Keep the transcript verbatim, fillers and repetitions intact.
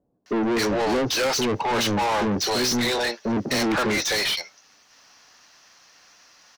It will just correspond to a scaling and permutation.